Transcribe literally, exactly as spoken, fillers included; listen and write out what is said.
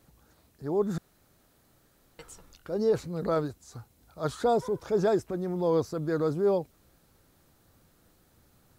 И вот конечно, нравится. А сейчас вот хозяйство немного себе развел.